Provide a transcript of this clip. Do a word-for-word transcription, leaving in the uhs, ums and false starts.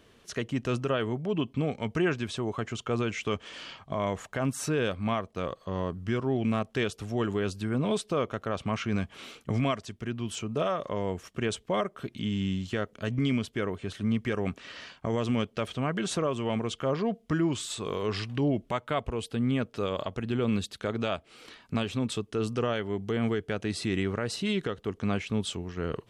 Какие-то драйвы будут. Ну, прежде всего хочу сказать, что в конце марта беру на тест Volvo эс девяносто, как раз машины в марте придут сюда, в пресс-парк, и я одним из первых, если не первым, возьму этот автомобиль, сразу вам расскажу. Плюс жду, пока просто нет определенности, когда начнутся тест-драйвы бэ эм вэ пятой серии в России. Как только начнутся, уже